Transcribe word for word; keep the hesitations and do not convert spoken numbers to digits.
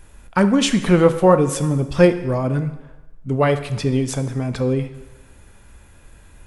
I wish we could have afforded some of the plate, Rawdon, the wife continued sentimentally.